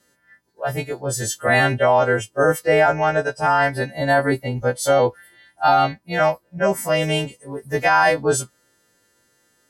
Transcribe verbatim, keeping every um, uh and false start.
I think it was his granddaughter's birthday on one of the times and, and everything. But so, um, you know, no flaming. The guy was